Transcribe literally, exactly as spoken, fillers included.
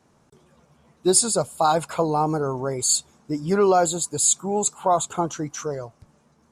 This is a five kilometer race that utilizes the school's cross country trail.